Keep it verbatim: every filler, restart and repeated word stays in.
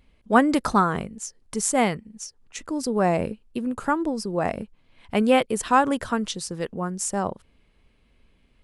One declines, descends, trickles away, even crumbles away, and yet is hardly conscious of it oneself.